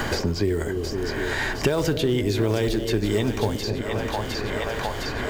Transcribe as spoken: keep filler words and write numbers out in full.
Than zero. Delta G is related to the endpoint.